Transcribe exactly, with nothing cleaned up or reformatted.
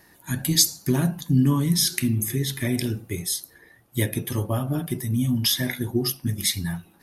Aquest plat no és que em fes gaire el pes, ja que trobava que tenia un cert regust medicinal.